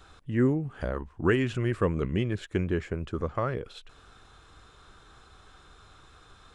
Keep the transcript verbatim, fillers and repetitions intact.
You have raised me from the meanest condition to the highest.